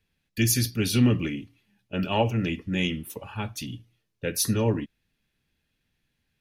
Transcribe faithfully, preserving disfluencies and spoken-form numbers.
This is presumably an alternate name for Hatti, that Snorri